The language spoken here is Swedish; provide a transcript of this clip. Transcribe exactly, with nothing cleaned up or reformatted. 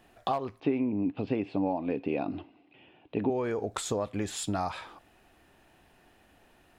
Allting precis som vanligt igen. Det går ju också att lyssna